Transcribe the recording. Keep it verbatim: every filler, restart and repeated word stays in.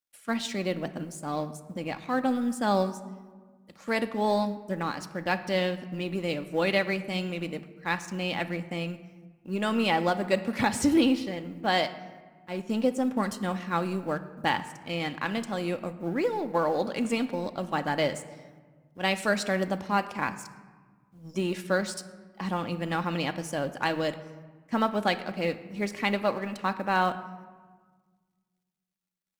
frustrated with themselves. They get hard on themselves, critical, they're not as productive. Maybe they avoid everything. Maybe they procrastinate everything. You know me, I love a good procrastination, but I think it's important to know how you work best. And I'm going to tell you a real world example of why that is. When I first started the podcast, the first, I don't even know how many episodes, I would come up with like, okay, here's kind of what we're going to talk about.